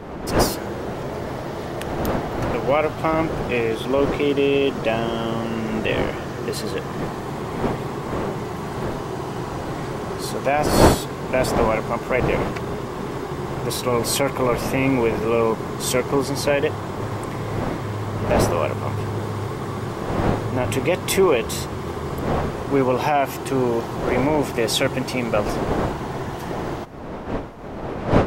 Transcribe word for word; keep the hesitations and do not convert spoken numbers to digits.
The water pump is located down there. This is it. So that's that's the water pump right there. This little circular thing with little circles inside it. That's the water pump. Now to get to it, we will have to remove the serpentine belt.